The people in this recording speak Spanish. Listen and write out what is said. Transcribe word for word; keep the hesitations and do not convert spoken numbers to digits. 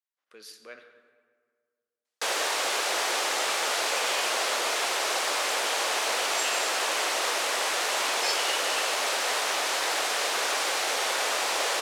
Pues bueno.